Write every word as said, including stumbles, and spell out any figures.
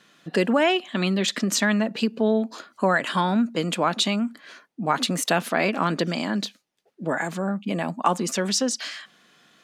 good way. I mean, there's concern that people who are at home binge watching, watching stuff, right, on demand, wherever, you know, all these services.